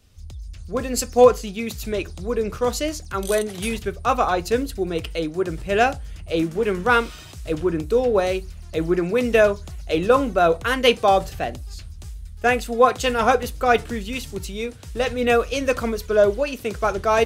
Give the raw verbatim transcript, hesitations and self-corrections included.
Wooden supports are used to make wooden crosses, and when used with other items will make a wooden pillar, a wooden ramp, a wooden doorway, a wooden window, a longbow and a barbed fence. Thanks for watching. I hope this guide proves useful to you. Let me know in the comments below what you think about the guide.